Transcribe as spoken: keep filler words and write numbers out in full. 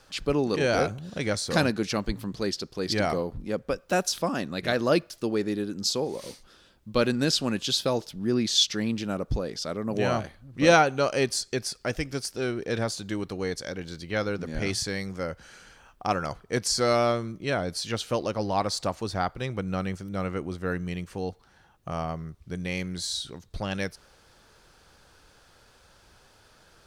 but a little yeah, bit. I guess so. Kind of go jumping from place to place yeah. to go. Yeah, but that's fine. Like, yeah. I liked the way they did it in Solo. But in this one, it just felt really strange and out of place. I don't know yeah. why. But. Yeah, no, it's, it's, I think that's the, it has to do with the way it's edited together, the yeah. pacing, the, I don't know. It's, um, yeah, it's just felt like a lot of stuff was happening, but none of, none of it was very meaningful. Um, the names of planets.